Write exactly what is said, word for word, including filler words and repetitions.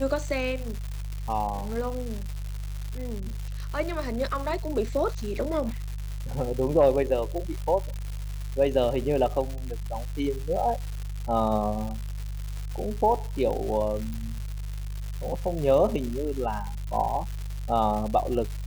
Chưa có xem. Ờ. Luôn. Ừ. Ơ nhưng mà hình như ông đấy cũng bị phốt gì đúng không? Đúng rồi, bây giờ cũng bị phốt rồi. Bây giờ hình như là không được đóng phim nữa ấy. Ờ, cũng phốt kiểu uh, cũng không nhớ, hình như là có uh, bạo lực